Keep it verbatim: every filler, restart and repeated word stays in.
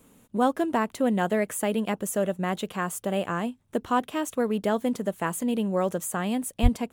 Welcome back to another exciting episode of Magicast dot A I, the podcast where we delve into the fascinating world of science and technology.